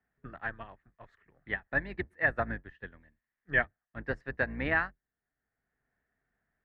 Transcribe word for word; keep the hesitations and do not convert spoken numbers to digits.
Einmal auf, aufs Klo. Ja, bei mir gibt es eher Sammelbestellungen. Ja. Und das wird dann mehr